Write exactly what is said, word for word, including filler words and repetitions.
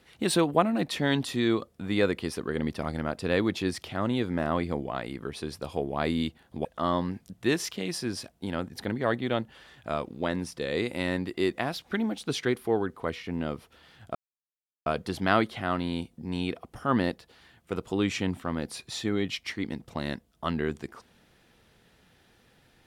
Yeah, so why don't I turn to the other case that we're going to be talking about today, which is County of Maui, Hawaii versus the Hawaii. Um, this case is, you know, it's going to be argued on uh, Wednesday, and it asks pretty much the straightforward question of, uh, uh, does Maui County need a permit for the pollution from its sewage treatment plant under the